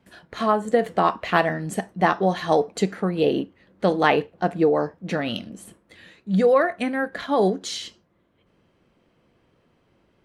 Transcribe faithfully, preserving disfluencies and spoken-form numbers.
Positive thought patterns that will help to create the life of your dreams. Your inner coach